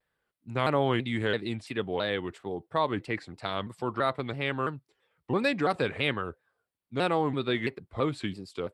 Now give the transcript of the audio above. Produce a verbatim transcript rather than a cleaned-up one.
not only do you have N C double A, which will probably take some time before dropping the hammer, but when they drop that hammer, not only will they get the postseason stuff,